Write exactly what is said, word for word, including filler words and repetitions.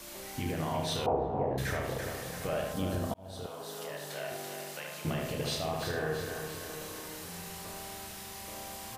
You can also get in trouble, but you can also get that, like you might get a stalker.